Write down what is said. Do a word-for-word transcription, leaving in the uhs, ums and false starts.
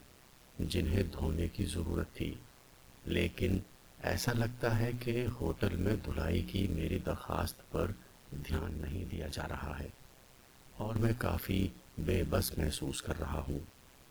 जिन्हें धोने की ज़रूरत थी, लेकिन ऐसा लगता है कि होटल में धुलाई की मेरी दरख्वास्त पर ध्यान नहीं दिया जा रहा है और मैं काफ़ी बेबस महसूस कर रहा हूँ।